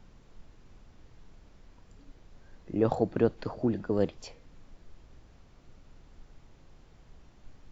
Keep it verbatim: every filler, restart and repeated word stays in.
Леха прет, ты хули говорить.